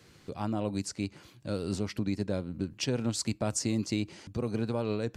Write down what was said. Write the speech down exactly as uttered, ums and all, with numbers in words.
Analogicky zo štúdií teda černošskí pacienti progredovali lepšie